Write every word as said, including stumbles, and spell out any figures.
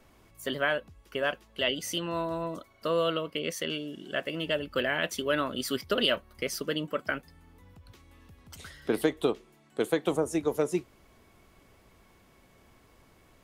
se les va a quedar clarísimo todo lo que es el, la técnica del collage y bueno, y su historia, que es súper importante. Perfecto, perfecto, Francisco, Francisco.